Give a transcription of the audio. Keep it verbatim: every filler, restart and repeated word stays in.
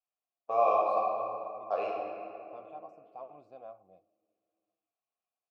آه، آه، صح، حقيقي. فمش عارف أصلًا بتتعاملوا إزاي معاهم يعني؟